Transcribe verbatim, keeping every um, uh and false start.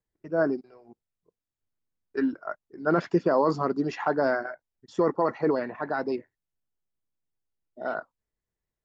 كده، لانه ال... ان انا اختفي او اظهر دي مش حاجه، مش سوبر باور حلوه، يعني حاجه عاديه. آه،